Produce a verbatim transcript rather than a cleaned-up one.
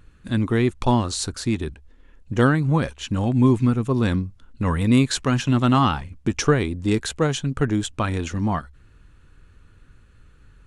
and grave pause succeeded, during which no movement of a limb nor any expression of an eye betrayed the expression produced by his remark.